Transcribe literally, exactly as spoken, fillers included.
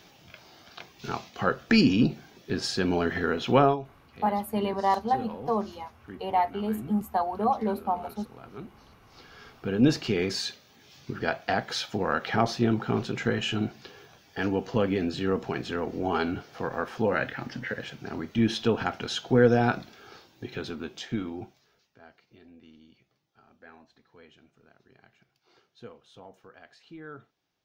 Now, part B is similar here as well. Para celebrar la victoria, Heracles instauró los famosos. But in this case, we've got X for our calcium concentration, and we'll plug in zero point zero one for our fluoride concentration. Now, we do still have to square that because of the two back in the uh, balanced equation for that reaction. So solve for X here.